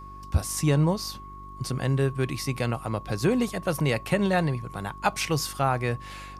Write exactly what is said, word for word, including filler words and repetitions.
passieren muss. Und zum Ende würde ich Sie gerne noch einmal persönlich etwas näher kennenlernen, nämlich mit meiner Abschlussfrage.